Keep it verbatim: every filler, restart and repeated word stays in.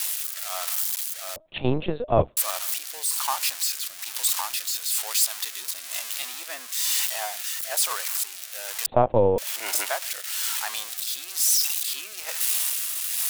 uh, uh, changes of uh, people's consciences, when people's consciences force them to do things. And, and even uh, Esarich, the, the Gestapo mm-hmm. inspector, I mean, he's, he,